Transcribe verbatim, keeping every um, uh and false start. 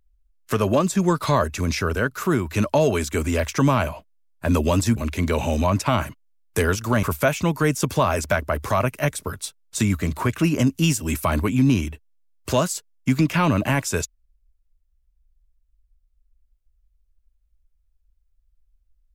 For the ones who work hard to ensure their crew can always go the extra mile, and the ones who can go home on time, there's Grainger, professional-grade supplies backed by product experts, so you can quickly and easily find what you need. Plus, you can count on access.